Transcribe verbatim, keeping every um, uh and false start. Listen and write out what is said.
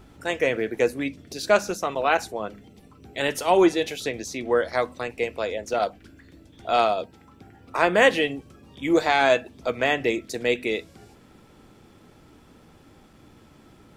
Clank gameplay, because we discussed this on the last one, and it's always interesting to see where how Clank gameplay ends up. Uh, I imagine you had a mandate to make it